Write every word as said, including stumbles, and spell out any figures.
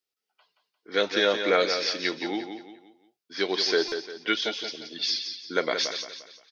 vingt et un place Signobo, zéro sept deux cent soixante-dix La Mastre.